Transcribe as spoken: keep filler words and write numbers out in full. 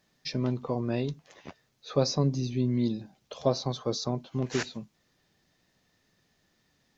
Chemin de Cormeilles, soixante-dix-huit mille trois cent soixante Montesson